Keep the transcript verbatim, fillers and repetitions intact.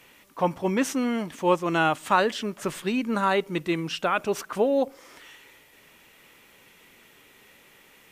Kompromissen, vor so einer falschen Zufriedenheit mit dem Status quo.